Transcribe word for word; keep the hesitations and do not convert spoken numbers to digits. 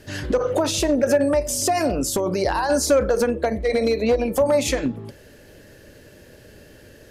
The question doesn't make sense, or the answer doesn't contain any real information.